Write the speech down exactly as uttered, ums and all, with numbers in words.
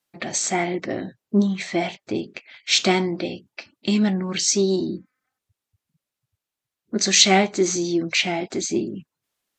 dasselbe, nie fertig, ständig, immer nur sie. Und so schellte sie und schellte sie.